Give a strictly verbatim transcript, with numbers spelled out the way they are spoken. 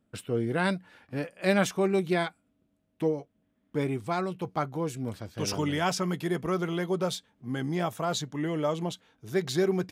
στο Ιράν. Ένα σχόλιο για το περιβάλλον, το παγκόσμιο θα θέλαμε. Το σχολιάσαμε, κύριε Πρόεδρε, λέγοντας με μία φράση που λέει ο λαός μας, δεν ξέρουμε